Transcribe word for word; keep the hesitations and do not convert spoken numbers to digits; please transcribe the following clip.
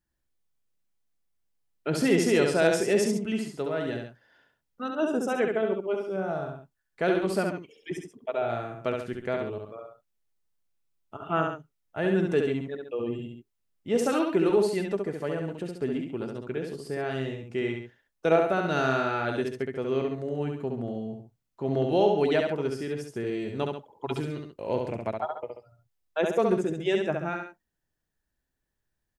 Eh, Sí, sí, o sea, es, es implícito, vaya. No, no es necesario que algo, pues, sea, que algo sea muy explícito para, para explicarlo, ¿verdad? Ajá, hay un entendimiento y, y es algo que luego siento que fallan muchas películas, ¿no crees? O sea, en que tratan al espectador muy como, como bobo, ya por decir este, no por decir otra palabra. Es condescendiente, ajá.